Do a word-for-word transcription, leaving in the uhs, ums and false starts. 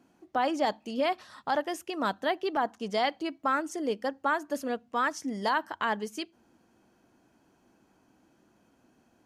पाई जाती है। और अगर इसकी मात्रा की बात की जाए तो ये पाँच से लेकर पाँच दशमलव पाँच लाख आरबीसी